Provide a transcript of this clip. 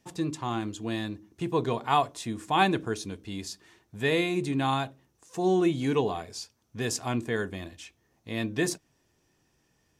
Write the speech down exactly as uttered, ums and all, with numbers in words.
Oftentimes when people go out to find the person of peace, they do not fully utilize this unfair advantage. And this